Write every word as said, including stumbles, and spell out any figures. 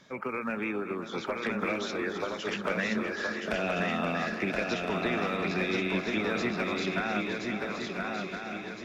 El coronavirus es va fent grossa i es va suspenent eh, activitats esportives i fires internacionals.